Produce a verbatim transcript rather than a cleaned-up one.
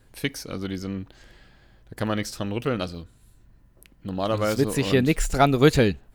fix, also die sind, da kann man nichts dran rütteln, also normalerweise. Es wird sich hier nichts dran rütteln.